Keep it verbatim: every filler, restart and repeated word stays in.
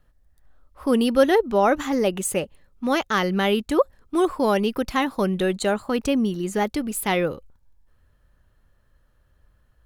শুনিবলৈ বৰ ভাল লাগিছে! মই আলমাৰীটো মোৰ শোৱনি কোঠাৰ সৌন্দৰ্যৰ সৈতে মিলি যোৱাটো বিচাৰোঁ।